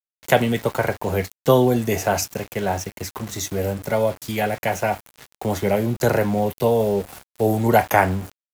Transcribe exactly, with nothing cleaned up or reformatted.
que a mí me toca recoger todo el desastre que él hace, que es como si se hubiera entrado aquí a la casa, como si hubiera habido un terremoto o, o un huracán,